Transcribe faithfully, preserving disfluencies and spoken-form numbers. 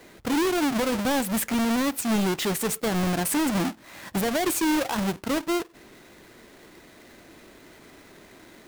Приміром, боротьба з дискримінацією чи системним расизмом за версією агітпропу